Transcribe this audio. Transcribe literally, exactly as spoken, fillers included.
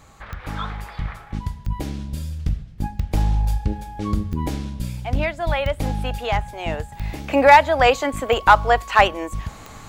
And here's the latest in C P S news. Congratulations to the Uplift Titans.